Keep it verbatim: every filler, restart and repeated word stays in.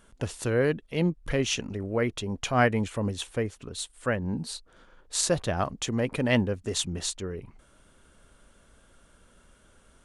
The third, impatiently waiting tidings from his faithless friends, set out to make an end of this mystery.